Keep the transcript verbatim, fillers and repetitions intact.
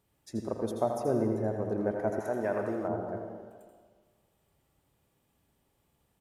Il proprio spazio all'interno del mercato italiano dei manga.